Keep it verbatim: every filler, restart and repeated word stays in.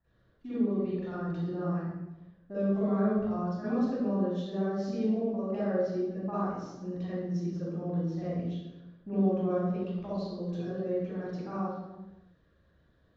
few will be inclined to deny; though, for my own part, I must acknowledge that I see more vulgarity than vice in the tendencies of the modern stage, nor do I think it possible to elevate dramatic art.